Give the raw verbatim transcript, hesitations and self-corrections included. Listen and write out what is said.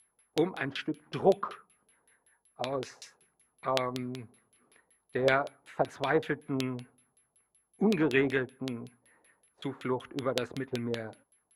um ein Stück Druck aus ähm, der verzweifelten, ungeregelten Zuflucht über das Mittelmeer